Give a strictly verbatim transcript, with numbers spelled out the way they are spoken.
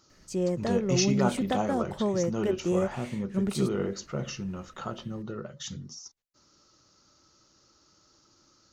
节的 The 龙文语序 Ishigaki 达到 dialect 口 is 为个 noted for 别 having a 容不起 peculiar expression of cardinal directions.